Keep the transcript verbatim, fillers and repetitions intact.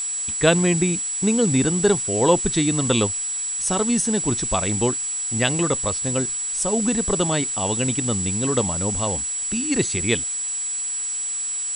ക്കാൻ വേണ്ടി നിങ്ങൾ നിരന്തരം ഫോളോ അപ്പ് ചെയ്യുന്നുണ്ടല്ലോ. സർവീസിനെക്കുറിച്ച് പറയുമ്പോൾ ഞങ്ങളുടെ പ്രശ്നങ്ങൾ സൗകര്യപ്രദമായി അവഗണിക്കുന്ന നിങ്ങളുടെ മനോഭാവം തീരെ ശരിയല്ല.